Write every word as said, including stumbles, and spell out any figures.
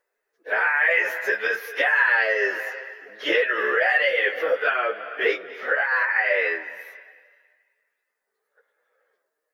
Eyes to the skies. Get ready for the big prize.